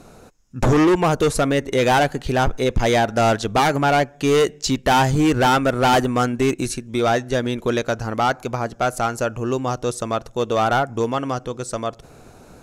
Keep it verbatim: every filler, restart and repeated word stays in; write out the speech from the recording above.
ढुल्लू महतो समेत ग्यारह के खिलाफ एफ आई आर दर्ज। बाघमारा के चिटाही रामराज मंदिर स्थित विवादित जमीन को लेकर धनबाद के भाजपा सांसद ढुल्लू महतो समर्थकों द्वारा डोमन महतो के समर्थक